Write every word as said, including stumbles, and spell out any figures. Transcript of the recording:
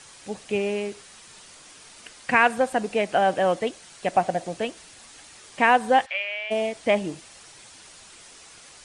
Porque casa, sabe o que ela, ela tem? Que apartamento não tem? Casa é térreo.